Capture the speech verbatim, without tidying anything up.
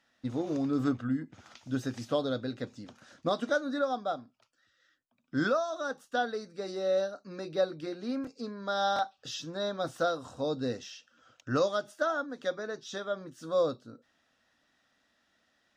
niveau où on ne veut plus de cette histoire de la belle captive. Mais en tout cas, nous dit le Rambam, Lo ratzta leitgayer megalgelim imma shne masar chodesh. Lo ratzta mekabelet sheva mitzvot.